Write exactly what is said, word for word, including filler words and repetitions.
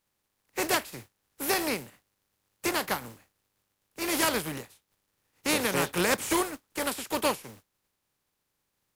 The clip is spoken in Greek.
Εντάξει, δεν είναι. Τι να κάνουμε. Είναι για άλλες δουλειές. Είναι να κλέψουν και να σε σκοτώσουν.